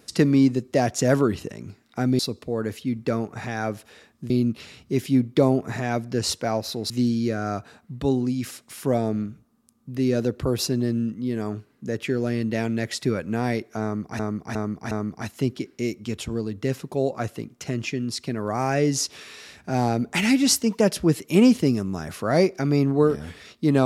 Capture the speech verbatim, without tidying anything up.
to me that that's everything. I mean, support if you don't have, I mean, if you don't have the spousal, the uh, belief from the other person and, you know, that you're laying down next to at night, um, um, um, um, I think it, it gets really difficult. I think tensions can arise. Um, and I just think that's with anything in life, right? I mean, we're, yeah. you know,